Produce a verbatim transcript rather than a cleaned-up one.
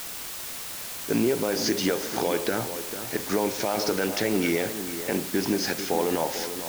The nearby city of Kreuter had grown faster than Tangier, and business had fallen off.